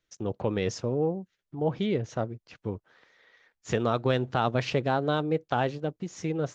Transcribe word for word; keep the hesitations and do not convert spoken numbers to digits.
No começo eu morria, sabe? Tipo, você não aguentava chegar na metade da piscina